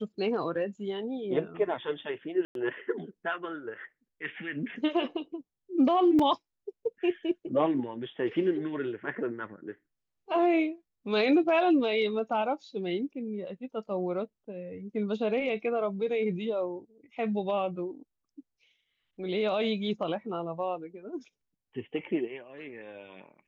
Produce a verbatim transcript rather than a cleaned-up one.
شفناها اوريدي يعني. يمكن عشان شايفين إن المستقبل اسود ضلمة. ضلمه، مش شايفين النور اللي في اخر النفق لسه. ايوه، مع انه فعلا ما ي- ما تعرفش، ما يمكن يبقى في تطورات، آه، يمكن البشرية كده ربنا يهديها ويحبوا بعض و- والاي اي يجي يصالحنا على بعض كده. تفتكري الاي اي